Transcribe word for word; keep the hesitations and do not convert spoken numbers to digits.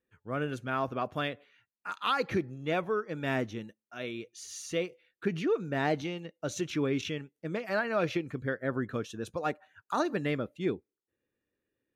running his mouth about playing. I could never imagine a say. Could you imagine a situation? And, may, and I know I shouldn't compare every coach to this, but like I'll even name a few.